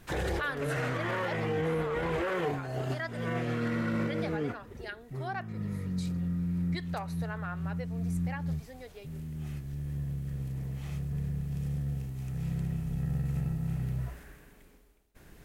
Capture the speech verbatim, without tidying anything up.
Anzi, era delle rendeva le notti ancora più difficili. Piuttosto la mamma aveva un disperato bisogno di aiuto.